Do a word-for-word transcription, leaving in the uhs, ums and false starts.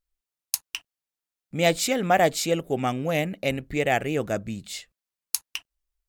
Mia achiel mar achiel kuom ang'wen en piero ariyo gabich.